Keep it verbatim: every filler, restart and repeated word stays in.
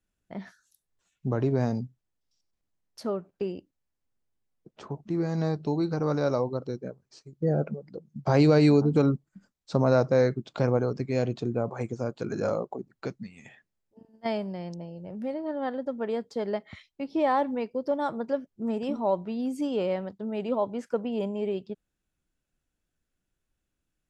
बड़ी बहन। छोटी। छोटी बहन है तो भी घर वाले अलाउ कर देते हैं, सही है यार। मतलब भाई भाई हो तो हाँ। चल समझ आता है, कुछ घर वाले होते कि यार चल जा भाई के साथ चले जा, कोई दिक्कत नहीं है। नहीं नहीं नहीं नहीं, मेरे घर वाले तो बढ़िया चिल है, क्योंकि यार मेरे को तो ना, मतलब मेरी हॉबीज ही है, मतलब मेरी हॉबीज कभी ये नहीं रही कि